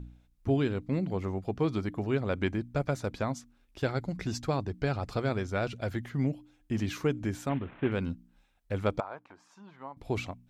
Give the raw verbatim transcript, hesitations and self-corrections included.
Pour y répondre, je vous propose de découvrir la B D Papa Sapiens, qui raconte l'histoire des pères à travers les âges avec humour et les chouettes dessins de Stéphanie. Elle va paraître le six juin prochain.